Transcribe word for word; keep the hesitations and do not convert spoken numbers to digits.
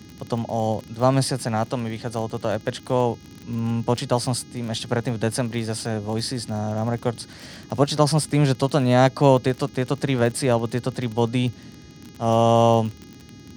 Potom o dva mesiace na to mi vychádzalo toto EPčko. Mm, počítal som s tým ešte predtým v decembri zase Voices na Ram Records a počítal som s tým, že toto nejako, tieto, tieto tri veci alebo tieto tri body uh,